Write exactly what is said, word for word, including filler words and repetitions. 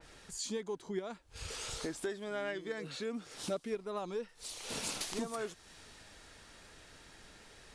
Z śniegu od chuja. Jesteśmy na największym. Napierdalamy. Nie ma już